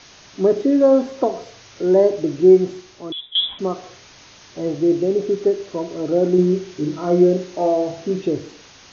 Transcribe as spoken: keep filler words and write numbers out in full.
Material stocks led the gains on benchmarks as they benefited from a rally in iron ore futures.